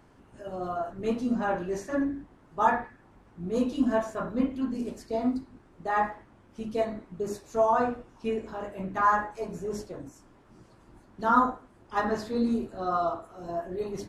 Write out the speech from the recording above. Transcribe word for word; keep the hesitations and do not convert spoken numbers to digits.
uh, making her listen, but making her submit to the extent that he can destroy his, her entire existence. Now, I must really, uh, uh, really